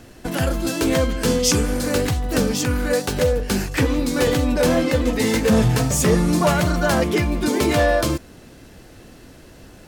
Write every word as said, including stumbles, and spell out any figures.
Tardıyım жүректі жүректі кіммен дайым дейді, сен барда кем дүнием.